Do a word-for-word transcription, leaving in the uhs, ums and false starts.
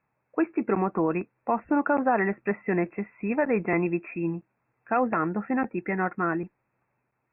Questi promotori possono causare l'espressione eccessiva dei geni vicini, causando fenotipi anormali.